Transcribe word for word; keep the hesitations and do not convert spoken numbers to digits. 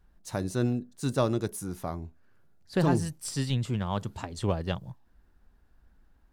产生制造那个脂肪，所以它是吃进去然后就排出来这样吗？